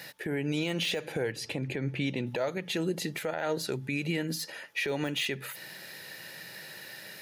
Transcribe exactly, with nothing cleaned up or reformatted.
Pyrenean Shepherds can compete in dog agility trials, obedience, showmanship.